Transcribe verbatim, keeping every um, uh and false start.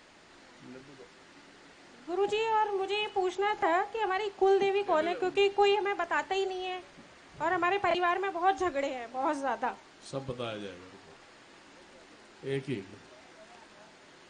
गुरुजी, और मुझे ये पूछना था कि हमारी कुल देवी कौन है, क्योंकि कोई हमें बताता ही नहीं है और हमारे परिवार में बहुत झगड़े हैं, बहुत ज्यादा। सब बताया जाएगा, एक ही